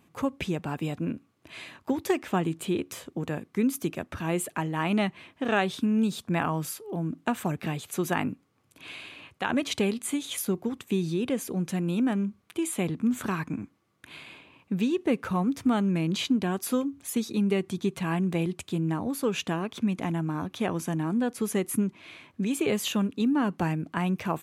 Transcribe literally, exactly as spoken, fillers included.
kopierbar werden. Gute Qualität oder günstiger Preis alleine reichen nicht mehr aus, um erfolgreich zu sein. Damit stellt sich so gut wie jedes Unternehmen dieselben Fragen. Wie bekommt man Menschen dazu, sich in der digitalen Welt genauso stark mit einer Marke auseinanderzusetzen, wie sie es schon immer beim Einkauf